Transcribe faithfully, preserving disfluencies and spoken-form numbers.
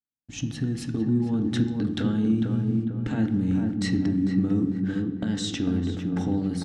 Says that we one took the dying Padme to the remote asteroid of Paulus